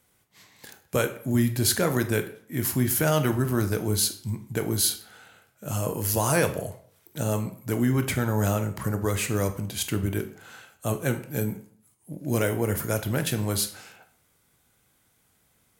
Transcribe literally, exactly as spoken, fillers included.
But we discovered that if we found a river that was that was uh, viable, um, that we would turn around and print a brochure up and distribute it. Um, and, and what I what I forgot to mention was